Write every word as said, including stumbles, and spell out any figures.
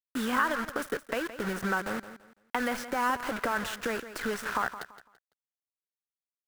He had implicit faith in his mother, and the stab had gone straight to his heart.